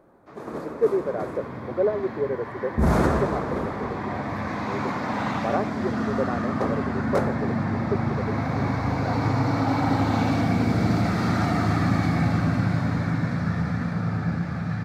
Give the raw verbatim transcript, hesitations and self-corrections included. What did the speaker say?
சிக்கதேவராசர் முகலாய பேரரசுடன் நெருக்கமாக தொடர்புடையார். மேலும் மராட்டியர்களுடனான அவரது ஒப்பந்தங்களுக்கு பின்பற்றுவதை நிறுத்தினார்.